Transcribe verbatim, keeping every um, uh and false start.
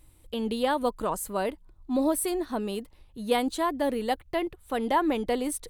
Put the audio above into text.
India व crossword, Mohsin Hamid यांच्या the reluctant fundamentalist